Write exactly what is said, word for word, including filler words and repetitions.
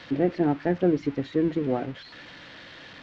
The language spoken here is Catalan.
drets en el cas de licitacions iguals.